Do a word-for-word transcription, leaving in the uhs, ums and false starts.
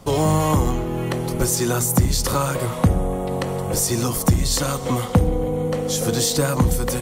Oh, du bist die Last, die ich trage. Du bist die Luft, die ich atme. Ich würde sterben für dich.